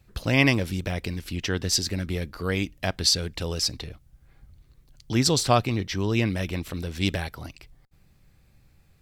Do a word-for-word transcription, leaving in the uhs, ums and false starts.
planning a V BAC in the future, this is going to be a great episode to listen to. Liesel's talking to Julie and Megan from the V BAC link.